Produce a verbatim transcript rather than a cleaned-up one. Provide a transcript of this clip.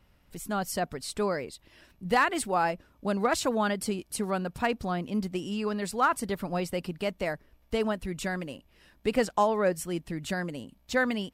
if it's not separate stories. That is why when Russia wanted to, to run the pipeline into the E U, and there's lots of different ways they could get there, they went through Germany because all roads lead through Germany. Germany